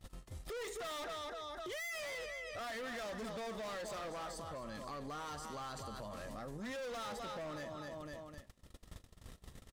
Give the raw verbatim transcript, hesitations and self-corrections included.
Alright, here we go. This Bodvar is our last opponent. Our last, last opponent. My real last opponent.